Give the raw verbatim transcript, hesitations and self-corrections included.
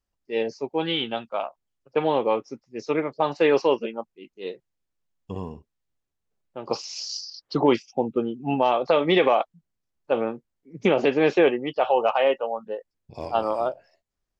て、そこになんか建物が映ってて、それが完成予想図になっていて、うん。なんかす、すごいっす、本当に。まあ、多分見れば、多分、今説明するより見た方が早いと思うんで、あの、ああ